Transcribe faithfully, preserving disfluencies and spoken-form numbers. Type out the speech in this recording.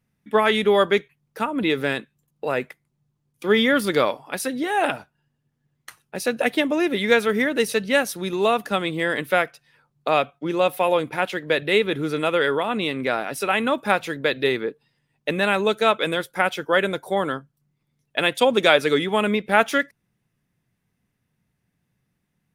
brought you to our big comedy event like three years ago. I said, yeah. I said, I can't believe it. You guys are here? They said, yes, we love coming here. In fact, uh, we love following Patrick Bet-David, who's another Iranian guy. I said, I know Patrick Bet-David. And then I look up and there's Patrick right in the corner. And I told the guys, I go, you want to meet Patrick?